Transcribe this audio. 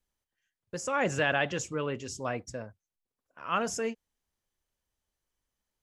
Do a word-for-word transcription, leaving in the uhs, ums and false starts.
Besides that, I just really just like to, honestly,